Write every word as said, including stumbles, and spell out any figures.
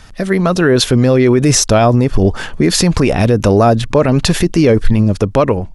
Every mother is familiar with this style nipple. We have simply added the large bottom to fit the opening of the bottle.